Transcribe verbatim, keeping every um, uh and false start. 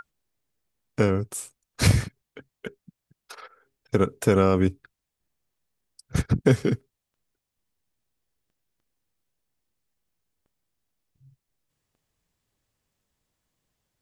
Evet. Tera- teravih.